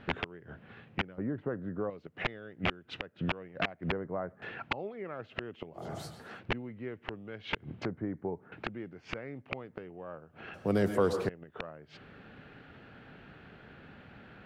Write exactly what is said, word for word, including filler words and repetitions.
your career. You know, you're expected to grow as a parent. You're expected to grow in your academic life. Only in our spiritual lives do we give permission to people to be at the same point they were when they first came to Christ.